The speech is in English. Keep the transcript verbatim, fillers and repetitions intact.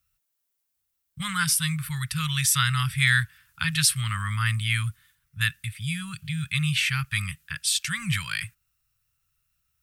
One last thing before we totally sign off here, I just want to remind you that if you do any shopping at Stringjoy,